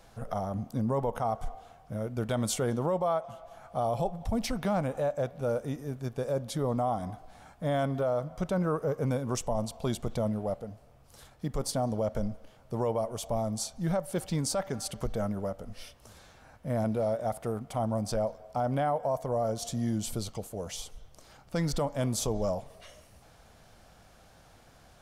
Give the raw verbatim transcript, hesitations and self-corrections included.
um, in RoboCop, uh, they're demonstrating the robot. Uh, hold, point your gun at, at the at the Ed two oh nine, and uh, put down your. Uh, and then it responds, "Please put down your weapon." He puts down the weapon. The robot responds, "You have fifteen seconds to put down your weapon." And uh, after time runs out, "I'm now authorized to use physical force." Things don't end so well.